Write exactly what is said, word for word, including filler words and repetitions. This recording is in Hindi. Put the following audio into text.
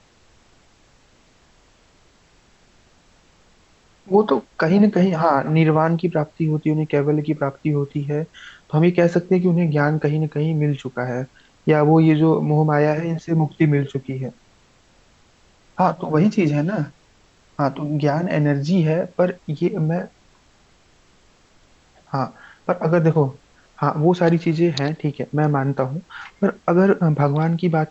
वो तो कहीं ना कहीं, हाँ, निर्वाण की प्राप्ति होती है, उन्हें कैवल्य की प्राप्ति होती है, तो हम ये कह सकते हैं कि उन्हें ज्ञान कहीं ना कहीं मिल चुका है, या वो ये जो मोह माया है इनसे मुक्ति मिल चुकी है। हाँ तो वही चीज है ना। हाँ तो ज्ञान एनर्जी है, पर ये मैं, हाँ, पर अगर देखो, हाँ वो सारी चीजें हैं, ठीक है, मैं मानता हूँ, पर अगर भगवान की बात